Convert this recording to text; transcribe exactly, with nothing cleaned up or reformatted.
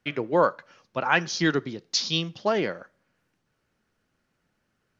to work, but I'm here to be a team player.